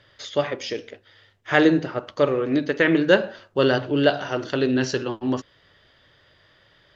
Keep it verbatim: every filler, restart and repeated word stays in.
صاحب شركة، هل انت هتقرر ان انت تعمل ده ولا هتقول لا هنخلي الناس اللي هم